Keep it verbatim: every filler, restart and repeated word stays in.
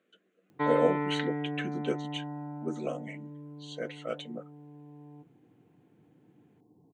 "I always looked to the desert with longing," said Fatima.